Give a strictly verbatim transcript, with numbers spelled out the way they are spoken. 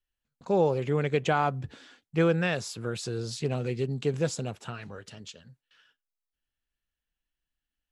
cool, they're doing a good job doing this versus, you know, they didn't give this enough time or attention.